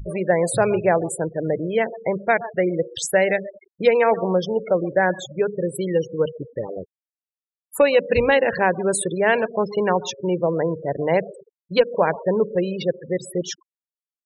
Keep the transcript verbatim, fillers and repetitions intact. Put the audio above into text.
Vida em São Miguel e Santa Maria, em parte da Ilha Terceira e em algumas localidades de outras ilhas do arquipélago. Foi a primeira rádio açoriana com sinal disponível na internet e a quarta no país a poder ser escutada.